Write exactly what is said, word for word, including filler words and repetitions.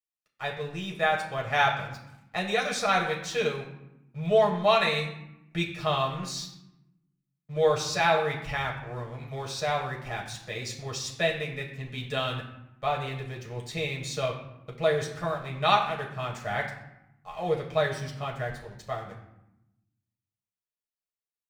I believe that's what happens. And the other side of it too, more money becomes more salary cap room, more salary cap space, more spending that can be done by the individual teams. So the players currently not under contract, or the players whose contracts will expire